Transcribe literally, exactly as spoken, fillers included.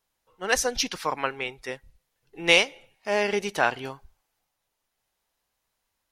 Non è sancito formalmente, né è ereditario.